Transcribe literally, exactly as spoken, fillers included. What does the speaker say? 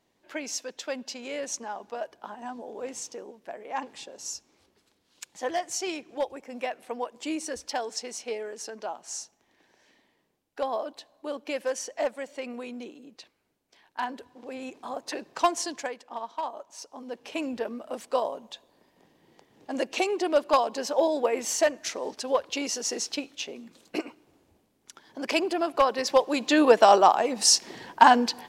priest for twenty years now, but I am always still very anxious. So let's see what we can get from what Jesus tells his hearers and us. God will give us everything we need, and we are to concentrate our hearts on the kingdom of God. And the kingdom of God is always central to what Jesus is teaching. And the kingdom of God is what we do with our lives and